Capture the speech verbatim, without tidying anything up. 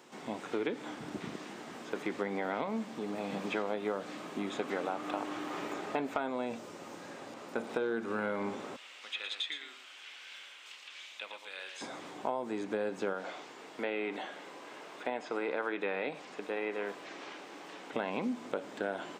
included. So if you bring your own, you may enjoy your use of your laptop. And finally, the third room, which has two double beds. All these beds are made fancily every day. Today they're plain, but uh,